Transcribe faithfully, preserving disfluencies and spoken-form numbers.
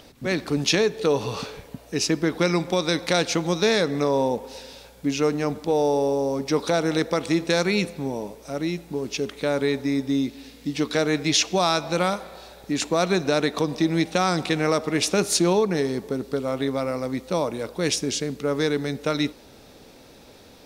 Beh, il concetto è sempre quello un po' del calcio moderno, bisogna un po' giocare le partite a ritmo, a ritmo cercare di, di, di giocare di squadra, di squadra e dare continuità anche nella prestazione per, per arrivare alla vittoria. Questo è sempre avere mentalità.